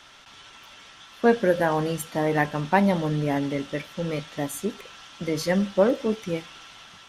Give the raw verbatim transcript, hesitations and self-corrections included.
Fue protagonista de la campaña mundial del perfume Classique de Jean Paul Gaultier.